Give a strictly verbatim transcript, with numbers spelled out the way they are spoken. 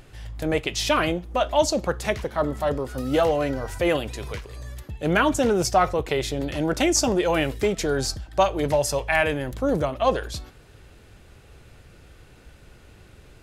to make it shine, but also protect the carbon fiber from yellowing or failing too quickly. It mounts into the stock location and retains some of the O E M features, but we've also added and improved on others.